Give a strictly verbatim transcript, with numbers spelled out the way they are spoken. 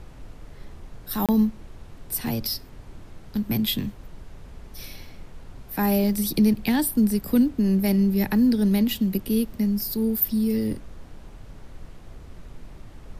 Raum, Zeit und Menschen. Weil sich in den ersten Sekunden, wenn wir anderen Menschen begegnen, so viel